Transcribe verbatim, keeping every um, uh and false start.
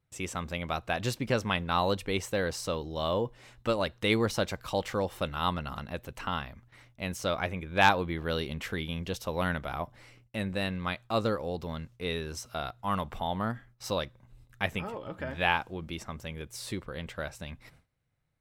see something about that just because my knowledge base there is so low, but like they were such a cultural phenomenon at the time. And so I think that would be really intriguing just to learn about. And then my other old one is uh, Arnold Palmer. So like I think oh, okay. that would be something that's super interesting.